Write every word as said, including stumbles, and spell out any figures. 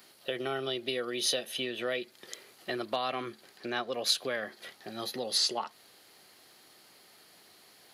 there'd normally be a reset fuse right in the bottom in that little square and those little slots.